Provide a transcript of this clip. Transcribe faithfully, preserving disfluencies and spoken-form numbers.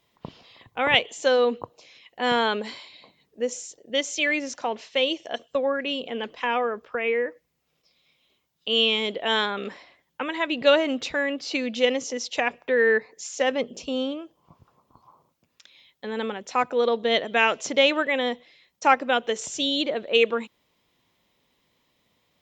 All right, so um, this this series is called Faith, Authority, and the Power of Prayer. And um, I'm going to have you go ahead and turn to Genesis chapter seventeen. And then I'm going to talk a little bit about, today we're going to talk about the seed of Abraham.